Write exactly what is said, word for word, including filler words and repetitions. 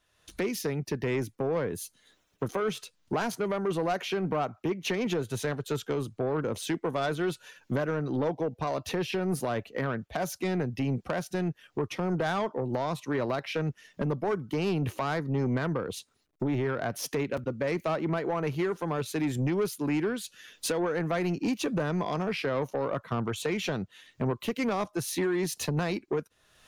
facing today's boys. But first, last November's election brought big changes to San Francisco's Board of Supervisors. Veteran local politicians like Aaron Peskin and Dean Preston were termed out or lost re-election, and the board gained five new members. We here at State of the Bay thought you might want to hear from our city's newest leaders, so we're inviting each of them on our show for a conversation. And we're kicking off the series tonight with